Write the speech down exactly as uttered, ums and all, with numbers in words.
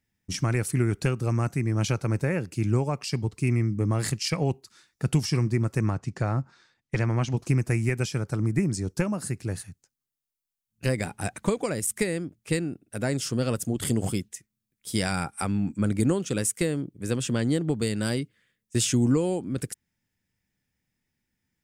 נשמע לי אפילו יותר דרמטי ממה שאתה מתאר, כי לא רק שבודקים אם במערכת שעות כתוב שלומדים מתמטיקה, אלא ממש בודקים את הידע של התלמידים, זה יותר מרחיק לכת. רגע, קודם כל ההסכם כן עדיין שומר על עצמאות חינוכית, כי המנגנון של ההסכם, וזה מה שמעניין בו בעיניי, זה שהוא לא מתקצב,